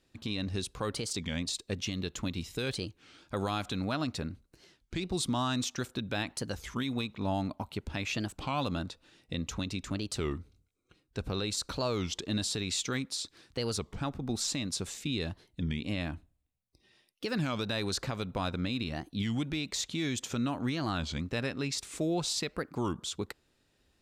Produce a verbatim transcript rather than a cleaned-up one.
and his protest against Agenda twenty thirty arrived in Wellington, people's minds drifted back to the three-week-long occupation of Parliament in twenty twenty-two. The police closed inner city streets. There was a palpable sense of fear in the air. Given how the day was covered by the media, you would be excused for not realising that at least four separate groups were